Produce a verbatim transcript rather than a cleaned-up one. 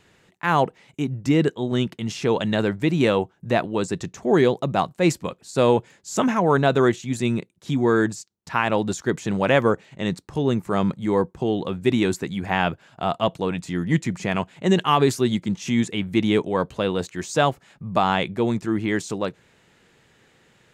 out, it did link and show another video that was a tutorial about Facebook. So somehow or another, it's using keywords, title, description, whatever, and it's pulling from your pool of videos that you have uh, uploaded to your YouTube channel. And then obviously you can choose a video or a playlist yourself by going through here, select